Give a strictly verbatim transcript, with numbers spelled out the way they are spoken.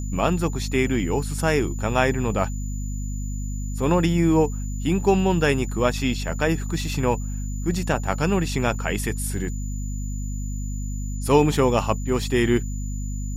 満足している様子さえ伺えるのだ。その理由を貧困問題に詳しい社会福祉士の藤田貴則氏が解説する。総務省が発表している